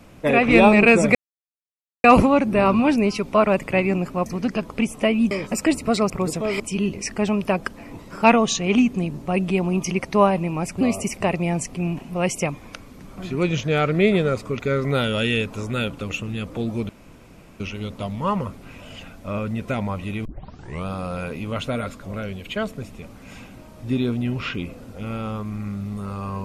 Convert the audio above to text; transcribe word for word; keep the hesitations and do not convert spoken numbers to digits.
Откровенный разговор, да. Можно еще пару откровенных вопросов? Как представитель. А скажите, пожалуйста, просто, скажем так, хорошей, элитной богемы, интеллектуальной Москвы, относитесь к армянским властям? Сегодняшняя Армения, насколько я знаю, а я это знаю, потому что у меня полгода живет там мама, не там, а в Ереване, и в Аштаракском районе в частности, в деревне Уши.